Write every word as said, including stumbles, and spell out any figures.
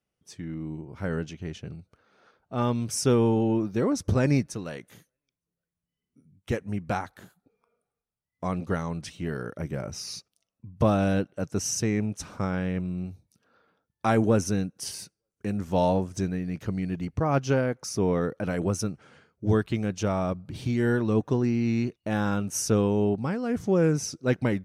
to higher education. Um, so there was plenty to like get me back on ground here, I guess. But at the same time, I wasn't involved in any community projects, or and I wasn't working a job here locally. And so my life was like, my